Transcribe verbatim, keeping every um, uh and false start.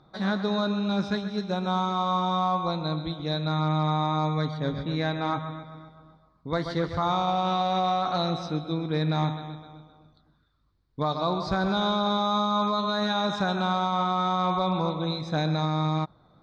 أشهد أن سيدنا ونبينا وشفيعنا وشفاء صدورنا وغوثنا وغياثنا ومغيثنا